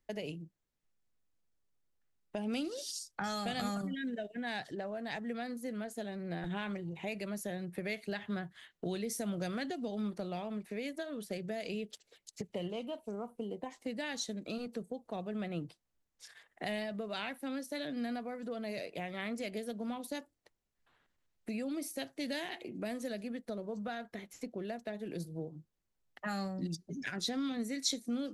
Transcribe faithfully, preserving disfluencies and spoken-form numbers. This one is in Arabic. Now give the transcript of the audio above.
ده ايه؟ فاهماني؟ اه فانا اه مثلا لو انا لو انا قبل ما انزل مثلا هعمل حاجه، مثلا فراخ لحمه ولسه مجمده، بقوم مطلعاها من الفريزر وسايباها ايه في التلاجة في الرف اللي تحت ده، عشان ايه تفك عقبال ما نيجي. أه ببقى عارفه مثلا ان انا برضو انا يعني عندي اجازه جمعه وسبت. في يوم السبت ده بنزل اجيب الطلبات بقى بتاعتي كلها بتاعت الاسبوع، اه عشان ما انزلش في